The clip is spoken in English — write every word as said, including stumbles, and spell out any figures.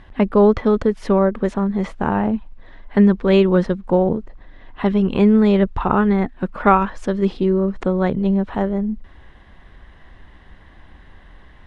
A gold-hilted sword was on his thigh, and the blade was of gold, having inlaid upon it a cross of the hue of the lightning of heaven.